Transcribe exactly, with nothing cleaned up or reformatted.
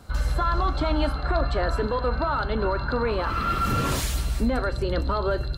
Simultaneous protests in both Iran and North Korea. Never seen in public,